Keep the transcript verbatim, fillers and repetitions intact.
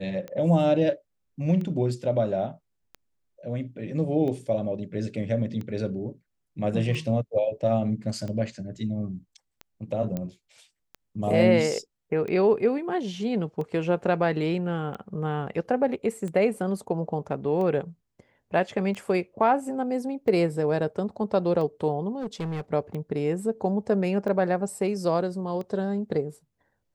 É, é uma área muito boa de trabalhar. É uma, eu não vou falar mal da empresa, que é realmente uma empresa boa, mas a Uhum. gestão atual está me cansando bastante e não não está dando. É, Mas, eu, eu, eu imagino, porque eu já trabalhei na, na. Eu trabalhei esses dez anos como contadora, praticamente foi quase na mesma empresa. Eu era tanto contadora autônoma, eu tinha minha própria empresa, como também eu trabalhava seis horas numa outra empresa.